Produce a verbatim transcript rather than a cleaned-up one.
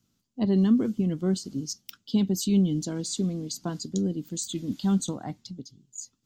At a number of universities, campus unions are assuming responsibility for student council activities.